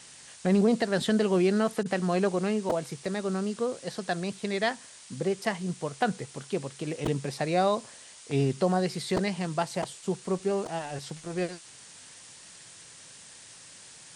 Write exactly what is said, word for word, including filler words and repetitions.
No hay ninguna intervención del gobierno frente al modelo económico o al sistema económico. Eso también genera brechas importantes. ¿Por qué? Porque el, el empresariado eh, toma decisiones en base a sus propios, a sus propios